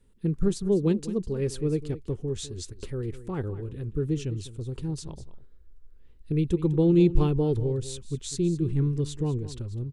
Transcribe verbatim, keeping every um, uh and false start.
And Percival went to the place where they kept the horses that carried firewood and provisions for the castle. And he took a bony piebald horse, which seemed to him the strongest of them,